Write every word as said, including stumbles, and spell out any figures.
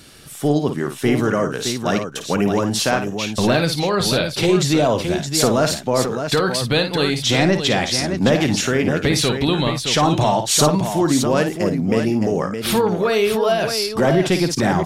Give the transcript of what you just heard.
full of your favorite artists like twenty-one Savage, Alanis Morissette, Cage the Elephant, Celeste Barber, Dierks Bentley, Janet Jackson, Meghan Trainor, Peso Pluma, Sean Paul, Sum forty-one, and many more. For way less. Grab your tickets now